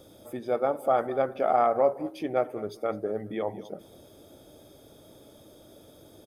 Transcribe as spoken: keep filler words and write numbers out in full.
حرفی زدم فهمیدم که اعراب هیچی نتونستن بهم بیاموزن.